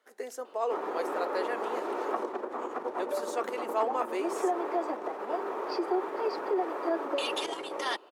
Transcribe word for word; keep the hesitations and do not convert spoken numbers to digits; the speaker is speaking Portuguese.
que tem em São Paulo, uma estratégia minha. Eu preciso só que ele vá uma vez.